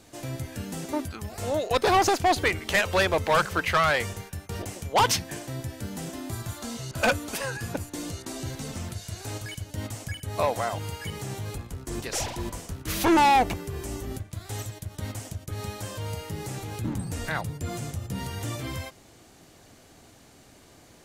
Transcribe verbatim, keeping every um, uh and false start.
What, what the hell is that supposed to mean? Can't blame a bark for trying. What? Oh, wow. Yes. Foob! Ow.